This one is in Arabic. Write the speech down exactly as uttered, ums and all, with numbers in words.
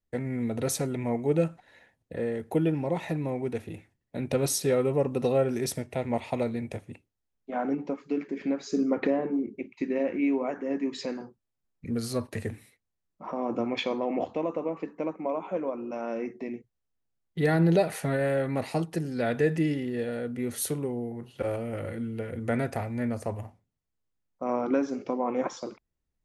كان المدرسة اللي موجودة، آه، كل المراحل موجودة فيه، انت بس يعتبر بتغير الاسم بتاع المرحلة اللي انت فيه. يعني انت فضلت في نفس المكان ابتدائي واعدادي وثانوي؟ بالظبط كده. اه ده ما شاء الله. ومختلطة بقى في الثلاث مراحل ولا ايه الدنيا؟ يعني لا، في مرحلة الإعدادي آه، بيفصلوا ال- ال- البنات عننا طبعا. اه لازم طبعا يحصل.